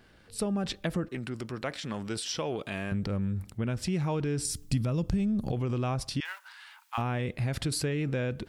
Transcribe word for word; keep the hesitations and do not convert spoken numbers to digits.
so much effort into the production of this show, and um, when I see how it is developing over the last year, I have to say that